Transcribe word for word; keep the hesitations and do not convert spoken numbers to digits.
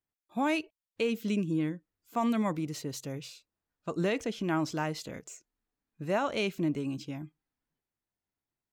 Hoi, Evelien hier, van de Morbide Zusters. Wat leuk dat je naar ons luistert. Wel even een dingetje.